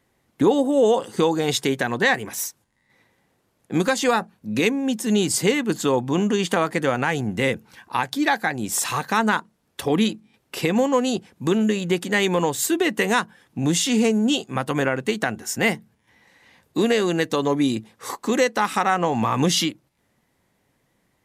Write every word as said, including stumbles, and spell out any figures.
両方を表現していたのであります。昔は厳密に生物を分類したわけではないんで、明らかに魚、鳥、獣に分類できないものすべてが虫編にまとめられていたんですね。うねうねと伸び膨れた腹のマムシ、